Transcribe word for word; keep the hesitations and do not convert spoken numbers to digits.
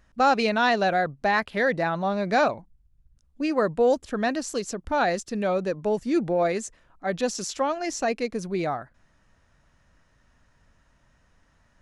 Bobby and I let our back hair down long ago. We were both tremendously surprised to know that both you boys are just as strongly psychic as we are.